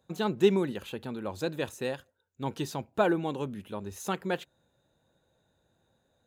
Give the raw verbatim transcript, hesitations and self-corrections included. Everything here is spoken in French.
Indiens démolirent chacun de leurs adversaires, n'encaissant pas le moindre but lors des cinq matchs